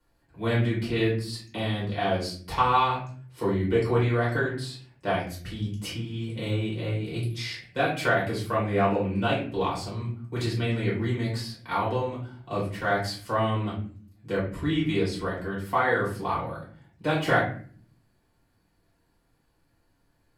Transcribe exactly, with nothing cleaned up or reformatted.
Whamdue Kids, and as T A for Ubiquity Records. That's P T A A H. That track is from the album Night Blossom, which is mainly a remix album of tracks from their previous record, Fire Flower. That track